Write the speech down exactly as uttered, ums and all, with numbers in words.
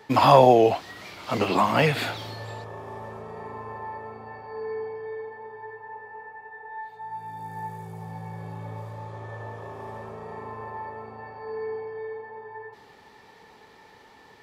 I'm whole and alive.